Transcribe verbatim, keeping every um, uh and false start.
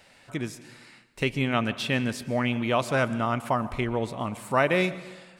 It is taking it on the chin this morning. We also have non-farm payrolls on Friday.